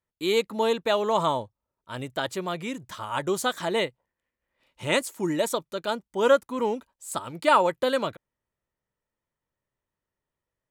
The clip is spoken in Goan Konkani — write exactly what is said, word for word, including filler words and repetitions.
एक मैल पेंवलों हांव आनी ताचे मागीर धा डोसा खाले. हेंच फुडल्या सप्तकांत परत करूंक सामकें आवडटलें म्हाका.